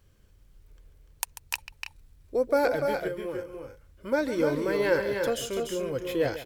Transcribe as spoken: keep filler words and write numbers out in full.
Woba Abibirem a, Mali yɛ ɔman a ɛtɔ so dunwɔtwe a